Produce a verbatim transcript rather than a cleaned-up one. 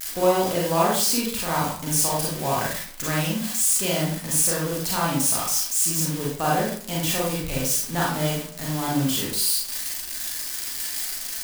Boil a large soup trout in salted water. Drain, skin, and serve with Italian sauce, seasoned with butter, anchovy paste, nutmeg, and lemon juice.